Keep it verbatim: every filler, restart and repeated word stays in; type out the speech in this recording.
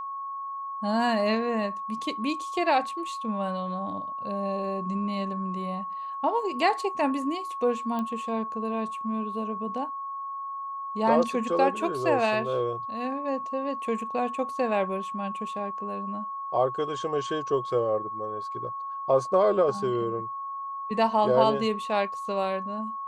Ha evet. Bir, ke- bir iki kere açmıştım ben onu e, dinleyelim diye. Ama gerçekten biz niye hiç Barış Manço şarkıları açmıyoruz arabada? Yani Daha sık çocuklar çok çalabiliriz aslında, sever. evet. Evet evet, çocuklar çok sever Barış Manço şarkılarını. Arkadaşım Eşeği çok severdim ben eskiden. Aslında hala Ay, evet. seviyorum. Bir de Hal Hal Yani diye bir şarkısı vardı.